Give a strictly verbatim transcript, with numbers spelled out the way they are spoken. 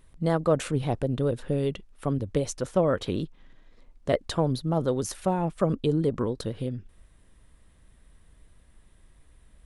Now Godfrey happened to have heard from the best authority that Tom's mother was far from illiberal to him.